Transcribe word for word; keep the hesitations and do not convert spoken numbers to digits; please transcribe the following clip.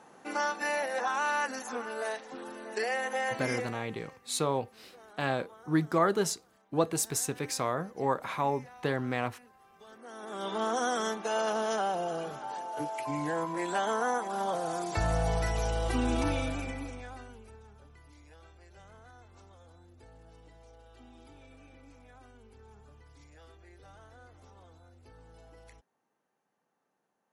better than I do. So uh, regardless what the specifics are or how they're manif-